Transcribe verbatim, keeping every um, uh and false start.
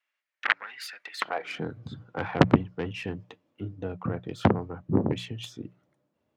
For my satisfaction, I have been mentioned in the credits for my proficiency.